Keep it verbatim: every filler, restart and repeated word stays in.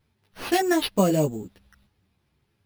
سنش بالا بود.